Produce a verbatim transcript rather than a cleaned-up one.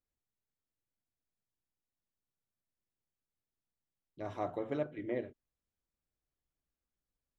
Ajá, ¿cuál fue la primera?